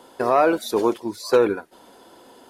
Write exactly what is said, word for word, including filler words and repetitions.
Ralph se retrouve seul.